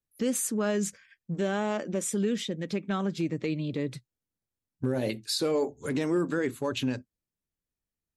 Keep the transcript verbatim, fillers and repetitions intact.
this was the the solution, the technology that they needed. Right. So again, we were very fortunate